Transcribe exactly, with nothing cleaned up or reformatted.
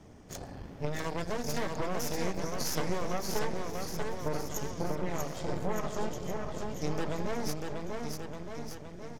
En el competencia puede seguir hablando por sus propios esfuerzos, independencia,